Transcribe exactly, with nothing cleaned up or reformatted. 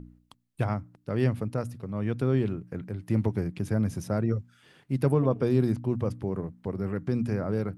Ya, está bien, fantástico. No, yo te doy el, el- el tiempo que, que sea necesario y te vuelvo a pedir disculpas por, por de repente haber